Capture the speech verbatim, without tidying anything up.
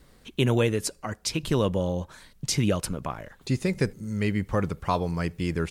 in a way that's articulable to the ultimate buyer. Do you think that maybe part of the problem might be there's